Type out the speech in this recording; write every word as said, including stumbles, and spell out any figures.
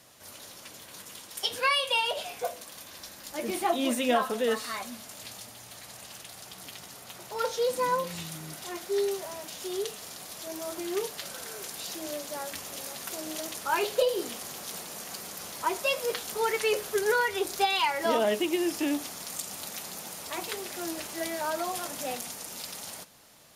It's raining! I just have easing off of this. Oh, she's out. Uh, he, uh, she, I don't know who. She was out in the Are he? I think it's going to be flooded there. Look. Yeah, I think it is too. I think it's going to be flooded all over the place.